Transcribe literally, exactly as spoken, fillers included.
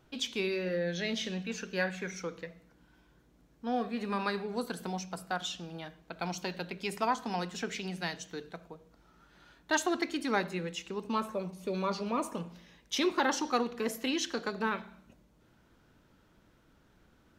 Женщины пишут, я вообще в шоке. Ну, видимо, моего возраста, может, постарше меня. Потому что это такие слова, что молодежь вообще не знает, что это такое. Так что вот такие дела, девочки. Вот маслом все мажу маслом. Чем хорошо короткая стрижка, когда